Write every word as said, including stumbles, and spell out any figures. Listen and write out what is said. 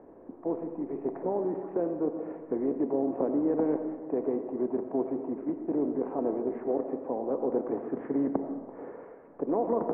positive Signale ausgesendet, dann wird die Bahn sanieren, dann geht die wieder positiv weiter und wir können wieder schwarze Zahlen oder besser schreiben. Der Nachlass